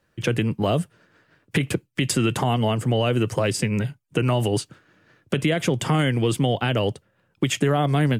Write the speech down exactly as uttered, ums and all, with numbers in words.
which I didn't love. Picked bits of the timeline from all over the place in the, the novels. But the actual tone was more adult, which there are moments